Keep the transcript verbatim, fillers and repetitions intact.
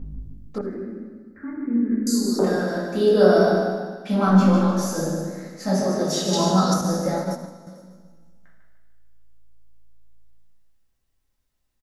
的第一个乒乓球老师，算是我的启蒙老师这样子。